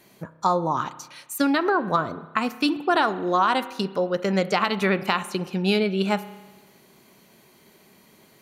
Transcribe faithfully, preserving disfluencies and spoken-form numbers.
A lot. So number one, I think what a lot of people within the data-driven fasting community have